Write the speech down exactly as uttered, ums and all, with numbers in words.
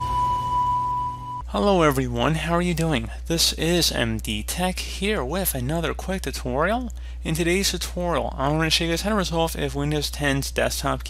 Hello everyone, how are you doing? This is M D Tech here with another quick tutorial. In today's tutorial, I'm going to show you guys how to resolve if Windows ten's desktop